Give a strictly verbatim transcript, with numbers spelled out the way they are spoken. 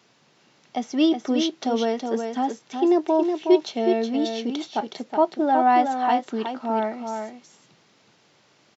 As we As push we towards a sustainable, sustainable future, future, we should start to popularize hybrid cars. cars.